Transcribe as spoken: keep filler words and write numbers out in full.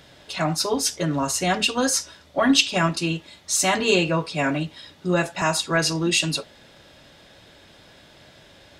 councils in Los Angeles, Orange County, San Diego County who have passed resolutions